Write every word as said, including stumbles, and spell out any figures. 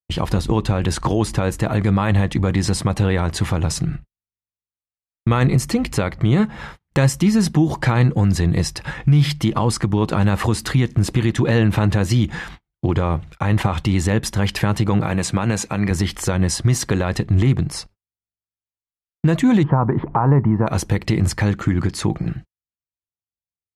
mich auf das Urteil des Großteils der Allgemeinheit über dieses Material zu verlassen. Mein Instinkt sagt mir, dass dieses Buch kein Unsinn ist, nicht die Ausgeburt einer frustrierten spirituellen Fantasie oder einfach die Selbstrechtfertigung eines Mannes angesichts seines missgeleiteten Lebens. Natürlich habe ich alle diese Aspekte ins Kalkül gezogen.